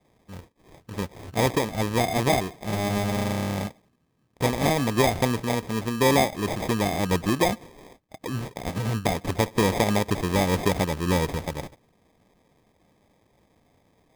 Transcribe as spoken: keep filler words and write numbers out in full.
אבל כן, אבל כנראה מגיע החל מ-שמונה מאות וחמישים דולר ל-שישים וארבע ג'יגה. קפצתי ישר אמרתי שזה הרשי החדש, זה לא הרשי החדש.